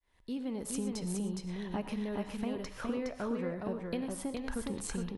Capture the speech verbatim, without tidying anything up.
Even it seemed to me I could note a faint, clear odor of innocent potency.